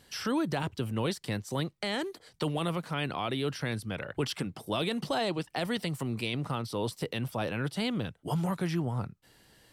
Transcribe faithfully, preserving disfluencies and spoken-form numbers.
true adaptive noise canceling, and the one-of-a-kind audio transmitter, which can plug and play with everything from game consoles to in-flight entertainment. What more could you want?